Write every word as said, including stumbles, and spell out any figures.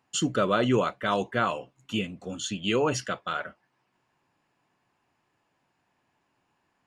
su caballo a Cao Cao, quien consiguió escapar.